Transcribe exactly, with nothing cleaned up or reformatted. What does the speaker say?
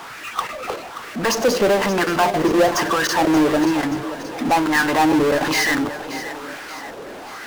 Beste zereginen bat bilatzeko esan nahi genien, baina berandu hori zen.